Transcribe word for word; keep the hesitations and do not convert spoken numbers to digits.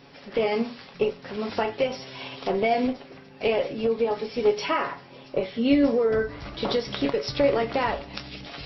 then it looks like this, and then it, you'll be able to see the tack. If you were to just keep it straight like that,